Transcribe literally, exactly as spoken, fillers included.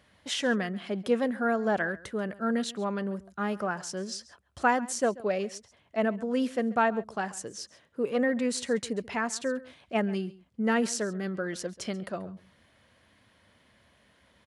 Sherman had given her a letter to an earnest woman with eyeglasses, plaid silk waist, and a belief in Bible classes, who introduced her to the pastor and the nicer members of Tincomb.